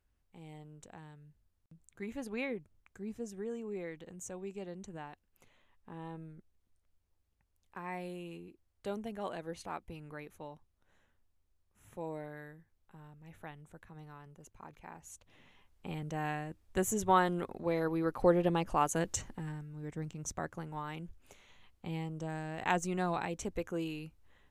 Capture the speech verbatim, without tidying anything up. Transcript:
And um, grief is weird. Grief is really weird. And so we get into that. Um, I don't think I'll ever stop being grateful for uh, my friend for coming on this podcast. And uh, this is one where we recorded in my closet. Um, we were drinking sparkling wine. And uh, as you know, I typically